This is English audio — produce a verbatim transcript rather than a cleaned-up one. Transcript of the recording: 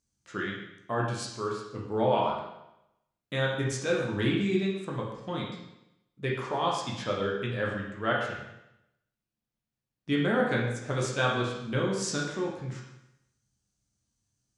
are dispersed abroad, and instead of radiating from a point, they cross each other in every direction. The Americans have established no central control